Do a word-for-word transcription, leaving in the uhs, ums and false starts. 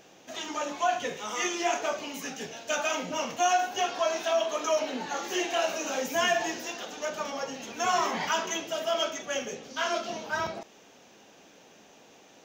Nyumbani kwake ili atapumzike. Kakangu, kazi ya kualisha wakondomu si kazi rahisi. Naye nizika tunaka mama jitu. Naam, akimtazama kipembe. Anakum